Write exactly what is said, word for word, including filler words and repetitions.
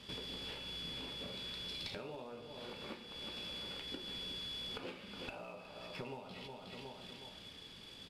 Come on. Uh, come on, come on, come on, come on.